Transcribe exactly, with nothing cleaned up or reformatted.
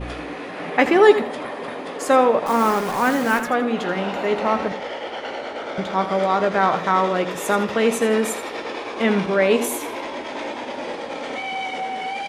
I feel like so um, on And That's Why We Drink, they talk talk a lot about how like some places embrace